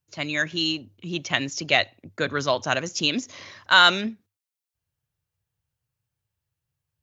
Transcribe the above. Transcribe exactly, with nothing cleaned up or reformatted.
tenure, he he tends to get good results out of his teams. Um,